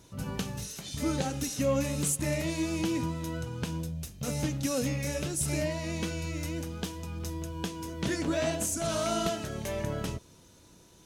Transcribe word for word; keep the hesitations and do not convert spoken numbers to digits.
But I think you're here to stay. I think you're here to stay. Big red sun.